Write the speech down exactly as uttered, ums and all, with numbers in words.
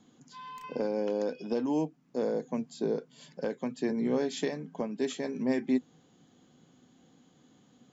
uh, the loop uh, cont uh, continuation condition may be